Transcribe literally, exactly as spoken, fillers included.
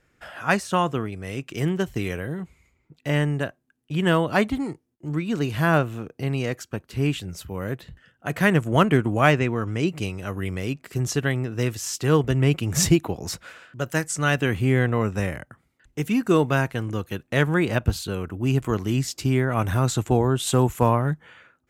I saw the remake in the theater, and, you know, I didn't really have any expectations for it. I kind of wondered why they were making a remake, considering they've still been making sequels, but that's neither here nor there. If you go back and look at every episode we have released here on House of Horrors so far,